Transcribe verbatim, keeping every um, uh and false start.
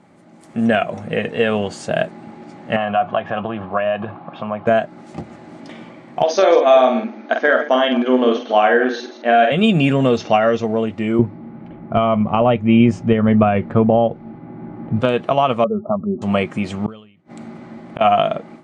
No, it, it will set. And I'd like I said, I believe red or something like that. Also, um, a pair of fine needle nose pliers. Uh, any needle nose pliers will really do. Um, I like these. They're made by Cobalt. But a lot of other companies will make these really uh,